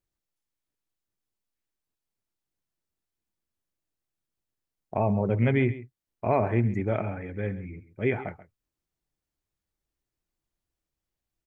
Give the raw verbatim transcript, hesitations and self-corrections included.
اه، ما هو الاجنبي. اه، هندي بقى، ياباني، اي حاجه.